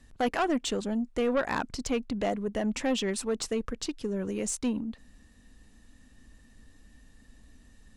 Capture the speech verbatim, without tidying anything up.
Like other children, they were apt to take to bed with them treasures which they particularly esteemed.